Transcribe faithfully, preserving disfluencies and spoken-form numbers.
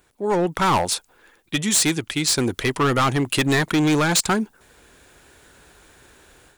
We're old pals. Did you see the piece in the paper about him kidnapping me last time?